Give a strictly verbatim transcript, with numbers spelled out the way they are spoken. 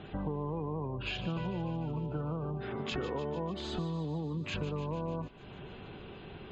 خوش نموندم چه آسون چرا